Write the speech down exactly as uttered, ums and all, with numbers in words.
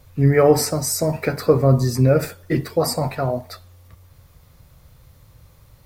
numéros cinq cent quatre-vingt-dix-neuf et trois cent quarante.